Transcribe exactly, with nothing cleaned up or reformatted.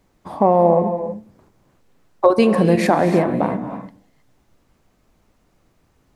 然后头顶可能少一点吧。